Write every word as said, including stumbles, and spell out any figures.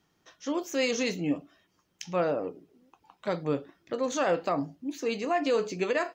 живут своей жизнью, как бы продолжают там ну, свои дела делать и говорят